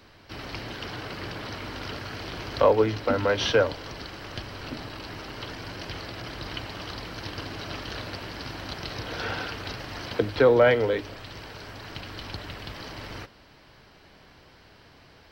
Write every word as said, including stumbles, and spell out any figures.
Always by myself. Until Langley.